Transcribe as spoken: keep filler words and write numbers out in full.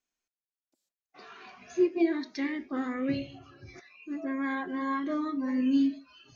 Keeping us dead worry, with the right light over me.